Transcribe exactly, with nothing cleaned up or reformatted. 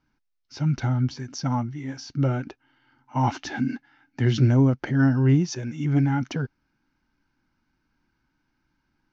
Sometimes it's obvious, but often there's no apparent reason even after